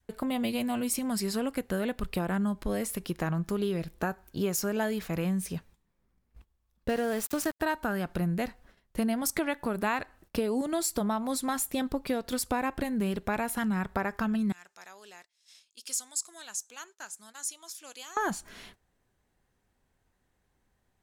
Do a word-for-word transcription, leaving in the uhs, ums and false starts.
con mi amiga y no lo hicimos, y eso es lo que te duele porque ahora no puedes, te quitaron tu libertad, y eso es la diferencia. Pero de esto se trata, de aprender. Tenemos que recordar que unos tomamos más tiempo que otros para aprender, para sanar, para caminar, para volar, y que somos como las plantas, no nacimos floreadas.